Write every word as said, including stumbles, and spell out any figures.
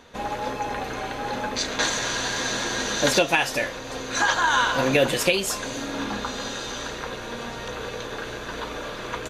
Let's go faster. There we go, just case.